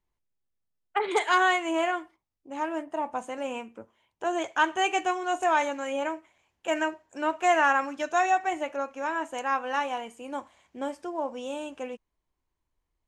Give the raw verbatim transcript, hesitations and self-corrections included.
Ay, dijeron, déjalo entrar para hacer el ejemplo. Entonces, antes de que todo el mundo se vaya, nos dijeron que no, no quedáramos. Yo todavía pensé que lo que iban a hacer era hablar y a decir, no, no estuvo bien, que lo